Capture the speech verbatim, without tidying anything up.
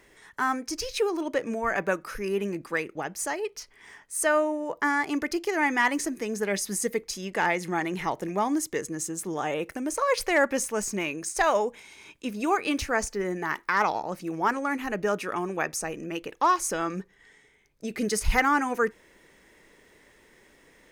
um, to teach you a little bit more about creating a great website. So uh, in particular, I'm adding some things that are specific to you guys running health and wellness businesses, like the massage therapist listening. So if you're interested in that at all, if you want to learn how to build your own website and make it awesome, you can just head on over